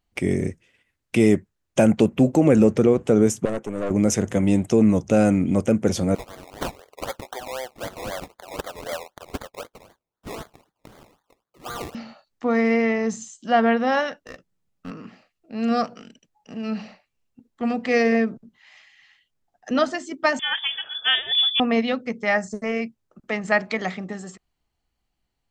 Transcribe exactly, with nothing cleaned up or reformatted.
que, que tanto tú como el otro tal vez van a tener algún acercamiento no tan, no tan personal. Pues la verdad, mm, no, mm, como que no sé si pasa un medio que te hace pensar que la gente es